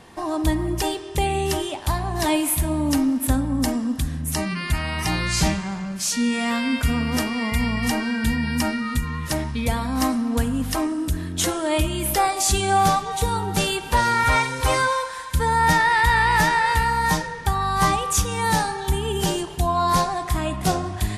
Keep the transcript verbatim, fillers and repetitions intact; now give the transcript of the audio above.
我们的悲哀送走，送到小巷口，让微风吹散胸中的烦忧，粉白墙里花开头。